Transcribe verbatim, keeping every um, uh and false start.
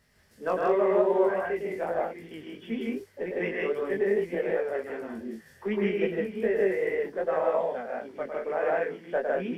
No solo anche dati fisici, ripeto, deve essere ragionabile. Quindi esiste tutta la lotta, in particolare vista D,